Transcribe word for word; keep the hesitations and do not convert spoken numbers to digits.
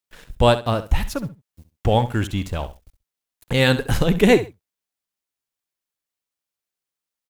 But uh, that's a bonkers detail. And like, hey,